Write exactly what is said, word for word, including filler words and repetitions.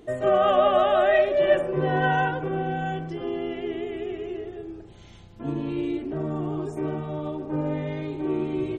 Sight is never dim. He knows the way.